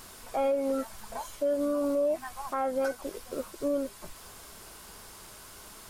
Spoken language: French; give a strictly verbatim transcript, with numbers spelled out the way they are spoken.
Elle cheminait avec une